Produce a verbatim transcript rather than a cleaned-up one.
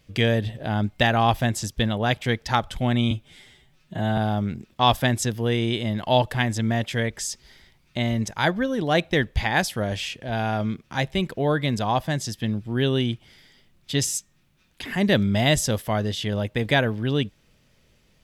good. Um, that offense has been electric, top twenty um, offensively in all kinds of metrics. And I really like their pass rush. Um, I think Oregon's offense has been really just kind of meh so far this year. Like they've got a really